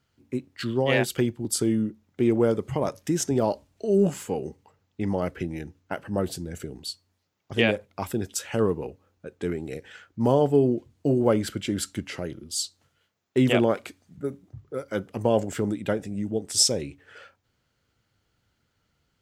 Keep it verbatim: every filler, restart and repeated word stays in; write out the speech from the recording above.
It drives yeah. people to be aware of the product. Disney are awful, in my opinion, at promoting their films. I think, yeah. they're, I think they're terrible at doing it. Marvel always produce good trailers. Even yeah. like the, a, a Marvel film that you don't think you want to see.